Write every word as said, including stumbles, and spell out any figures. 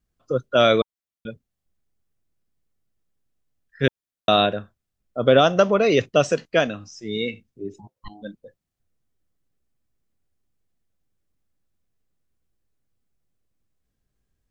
Estaba con- Claro. Ah, pero anda por ahí, está cercano. Sí, sí, sí, totalmente.